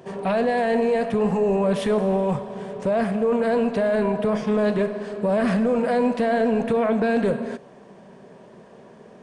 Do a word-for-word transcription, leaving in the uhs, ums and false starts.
علانيته وسره، فأهل أنت أن تحمد وأهل أنت أن تعبد.